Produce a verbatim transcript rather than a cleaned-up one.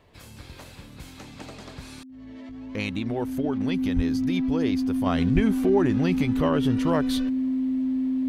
Andy Moore Ford Lincoln is the place to find new Ford and Lincoln cars and trucks.